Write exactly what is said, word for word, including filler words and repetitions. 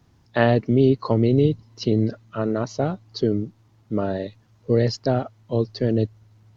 Add me Komini Tin Anasa to my Foresta Alternative